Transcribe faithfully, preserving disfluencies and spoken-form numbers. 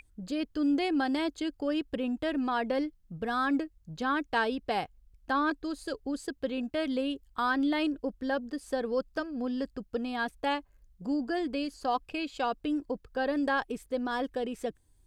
जे तुं'दे मनै च कोई प्रिंटर माडल, ब्रांड जां टाइप ऐ, तां तुस उस प्रिंटर लेई आनलाइन उपलब्ध सर्वोत्तम मुल्ल तुप्पने आस्तै गूगल दे सौखे शापिंग उपकरण दा इस्तेमाल करी सकदे ओ।